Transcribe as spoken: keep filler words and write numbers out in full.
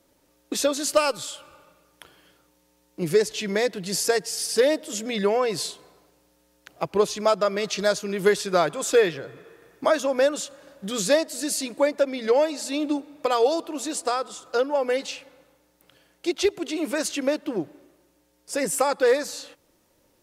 os seus estados. Investimento de setecentos milhões aproximadamente nessa universidade, ou seja, mais ou menos duzentos e cinquenta milhões indo para outros estados anualmente. Que tipo de investimento sensato é esse?